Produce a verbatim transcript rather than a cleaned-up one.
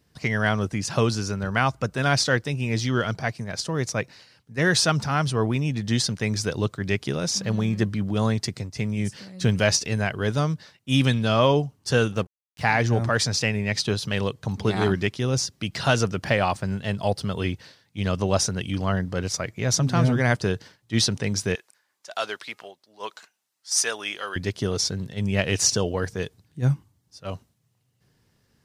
walking around with these hoses in their mouth. But then I started thinking, as you were unpacking that story, it's like, there are some times where we need to do some things that look ridiculous, mm-hmm. and we need to be willing to continue to invest in that rhythm, even though to the casual yeah. person standing next to us may look completely yeah. ridiculous because of the payoff and, and ultimately, you know, the lesson that you learned. But it's like, yeah, sometimes yeah. we're going to have to do some things that to other people look silly or ridiculous, and, and yet it's still worth it. Yeah. So.